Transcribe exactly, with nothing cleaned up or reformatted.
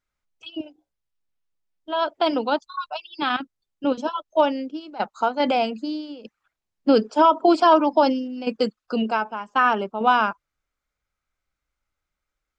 จริง แล้วแต่หนูก็ชอบไอ้นี่นะหนูชอบคนที่แบบเขาแสดงที่หนูชอบผู้เช่าทุกคนในตึกกึมกาพลาซ่าเลยเพราะว่า